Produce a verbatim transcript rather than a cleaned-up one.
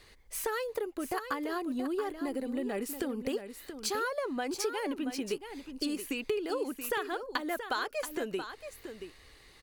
సాయంత్రం పూట అలా న్యూయార్క్ నగరంలో నడుస్తూ ఉంటే చాలా మంచిగా అనిపించింది. ఈ సిటీలో ఉత్సాహం అలా పాకేస్తుంది.